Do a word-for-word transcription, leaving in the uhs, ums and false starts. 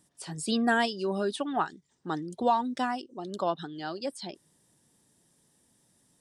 陳師奶要去中環民光街搵個朋友一齊